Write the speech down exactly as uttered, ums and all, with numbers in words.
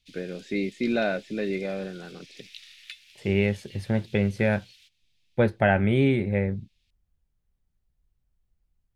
pero sí, sí la, sí la llegué a ver en la noche. Sí, es, es una experiencia, pues para mí, eh,